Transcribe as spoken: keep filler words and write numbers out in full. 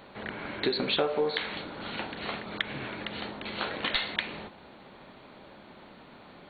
Do some shuffles.